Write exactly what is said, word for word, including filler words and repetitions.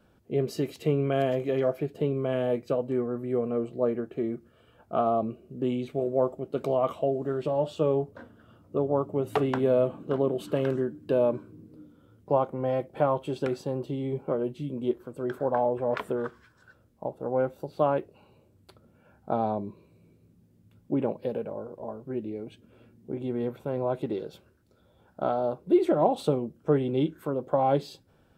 M sixteen mag, A R fifteen mags. I'll do a review on those later too. Um, these will work with the Glock holders also. They'll work with the uh, the little standard um, Glock mag pouches they send to you, or that you can get for three, four dollars off their off their website. Um, we don't edit our our videos. We give you everything like it is. Uh, these are also pretty neat for the price.